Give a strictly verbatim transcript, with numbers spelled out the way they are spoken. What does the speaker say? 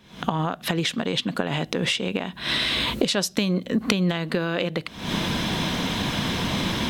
a felismerésnek a lehetősége. És az tény, tényleg érdekes.